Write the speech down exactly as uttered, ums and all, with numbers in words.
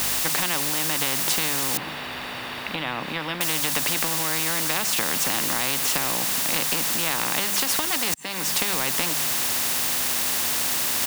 you're kind of limited to, you know, you're limited to the people who are your investors then, right? So, it, it, yeah, it's just one of these things, too. I think